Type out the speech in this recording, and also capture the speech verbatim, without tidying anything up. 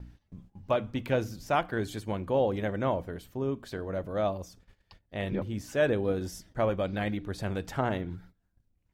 but because soccer is just one goal, you never know if there's flukes or whatever else. And yep. he said it was probably about ninety percent of the time